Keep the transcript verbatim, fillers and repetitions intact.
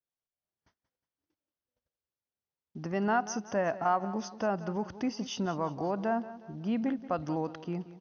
двенадцатое августа двухтысячного года гибель подлодки